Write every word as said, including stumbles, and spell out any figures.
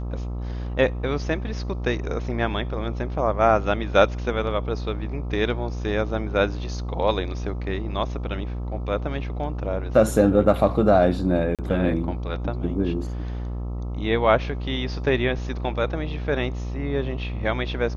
É, eu sempre escutei, assim, minha mãe pelo menos sempre falava, ah, as amizades que você vai levar pra sua vida inteira vão ser as amizades de escola e não sei o quê. E nossa, pra mim foi completamente o contrário, Tá assim. sendo da faculdade, né? Eu É, também. Tudo completamente. isso. E eu acho que isso teria sido completamente diferente se a gente realmente tivesse